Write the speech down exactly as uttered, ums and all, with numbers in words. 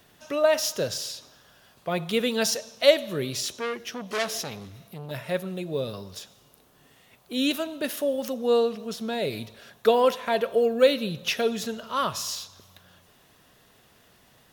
blessed us by giving us every spiritual blessing in the heavenly world. Even before the world was made, God had already chosen us